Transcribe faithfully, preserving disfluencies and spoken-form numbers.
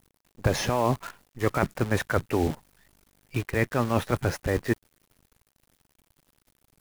D'açò jo capte més que tu, i crec que el nostre festeig